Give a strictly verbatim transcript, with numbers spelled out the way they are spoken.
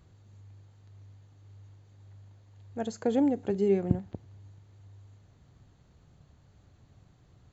расскажи мне про деревню